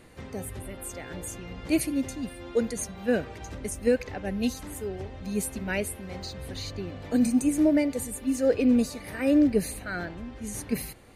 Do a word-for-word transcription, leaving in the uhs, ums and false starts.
Das Gesetz der Anziehung. Definitiv. Und es wirkt. Es wirkt aber nicht so, wie es die meisten Menschen verstehen. Und in diesem Moment ist es wie so in mich reingefahren, dieses Gefühl.